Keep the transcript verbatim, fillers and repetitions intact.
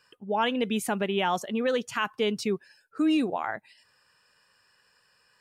wanting to be somebody else, and you really tapped into who you are.